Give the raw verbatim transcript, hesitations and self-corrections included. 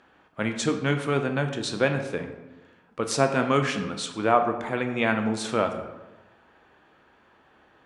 And he took no further notice of anything, but sat there motionless without repelling the animals further.